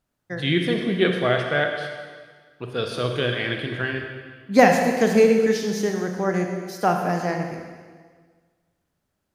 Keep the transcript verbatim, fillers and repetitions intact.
Do you think we get flashbacks with Ahsoka and Anakin training? Yes, because Hayden Christensen recorded stuff as Anakin.